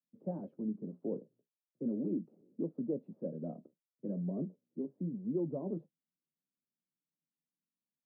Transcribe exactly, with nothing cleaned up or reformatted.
Cash when you can afford it. In a week, you'll forget you set it up. In a month, you'll see real dollars